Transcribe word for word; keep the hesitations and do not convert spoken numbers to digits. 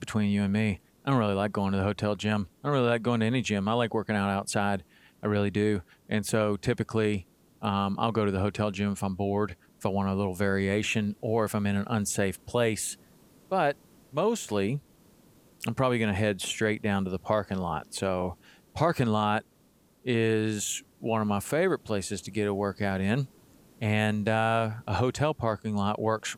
between you and me. I don't really like going to the hotel gym. I don't really like going to any gym. I like working out outside. I really do. And so typically um, I'll go to the hotel gym if I'm bored, if I want a little variation, or if I'm in an unsafe place. But mostly I'm probably going to head straight down to the parking lot. So parking lot is one of my favorite places to get a workout in. And uh, a hotel parking lot works